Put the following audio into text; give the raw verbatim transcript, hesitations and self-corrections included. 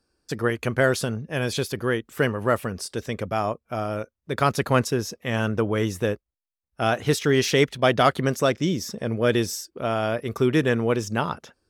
It's a great comparison, and it's just a great frame of reference to think about uh, the consequences and the ways that uh, history is shaped by documents like these, and what is uh, included and what is not.